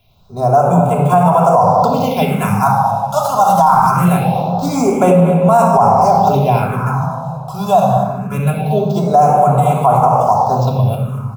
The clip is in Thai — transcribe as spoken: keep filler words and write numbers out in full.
เนี่ยแล้วอยู่เคียงข้างกันมาตลอดก็ไม่ใช่ใครที่ไหนครับก็คือภรรยานี่แหละที่เป็นมากกว่าแค่ภรรยาเป็นเพื่อนเป็นนักคู่คิดและคนที่คอยซัพพอร์ตกันเสมอ